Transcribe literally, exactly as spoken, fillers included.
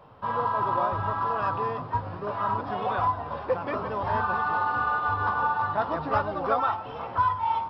Kakak curang itu sama.